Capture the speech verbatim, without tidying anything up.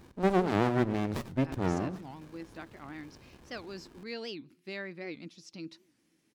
Little more remains to be told. Along with Doctor Irons. So it was really very, very interesting to